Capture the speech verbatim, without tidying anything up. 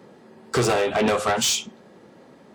Because I, I know French.